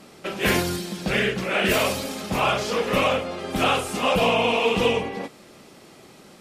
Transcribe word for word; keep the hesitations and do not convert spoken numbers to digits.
Ми проявимо нашу кров за свободу.